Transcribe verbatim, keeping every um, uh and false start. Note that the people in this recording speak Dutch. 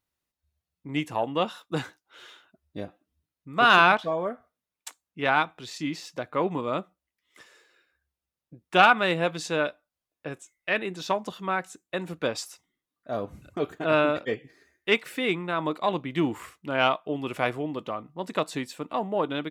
niet handig. Ja. Maar, ja, precies, daar komen we. Daarmee hebben ze het en interessanter gemaakt en verpest. Oh, oké. Okay, uh, okay. Ik ving namelijk alle Bidoof. Nou ja, onder de vijfhonderd dan. Want ik had zoiets van, oh mooi, dan heb